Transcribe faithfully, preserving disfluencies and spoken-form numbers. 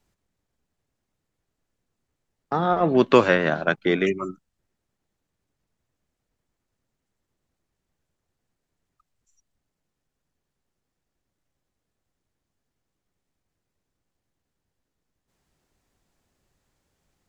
हाँ वो तो है यार, अकेले मतलब।